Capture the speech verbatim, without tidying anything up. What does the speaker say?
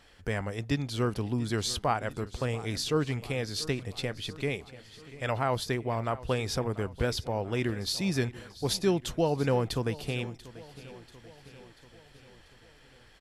Bama and didn't deserve to lose their spot after playing a surging Kansas State in a championship game. And Ohio State, while not playing some of their best ball later in the season, was still twelve and oh until they came